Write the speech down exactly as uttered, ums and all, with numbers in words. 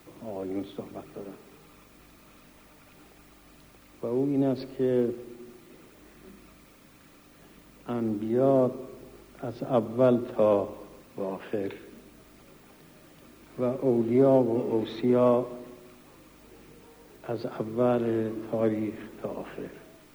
آقایون صحبت دارن و او این است که انبیا از اول تا و آخر و اولیا و اوصیا از اول تاریخ تا آخر